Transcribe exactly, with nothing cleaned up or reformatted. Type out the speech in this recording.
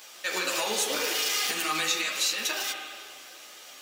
where the holes were, and then I measured out the centre.